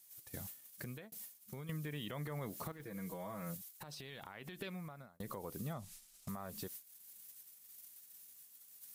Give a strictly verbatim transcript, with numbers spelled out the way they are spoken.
같아요. 근데 부모님들이 이런 경우에 욱하게 되는 건 사실 아이들 때문만은 아닐 거거든요. 아마 이제